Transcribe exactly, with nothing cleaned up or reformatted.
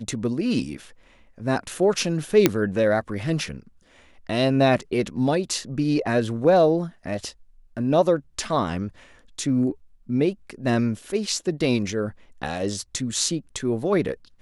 to believe that fortune favored their apprehension, and that it might be as well at another time to make them face the danger as to seek to avoid it.